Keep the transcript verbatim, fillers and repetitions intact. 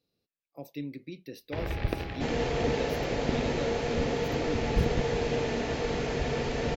Auf dem Gebiet des Dorfes liegen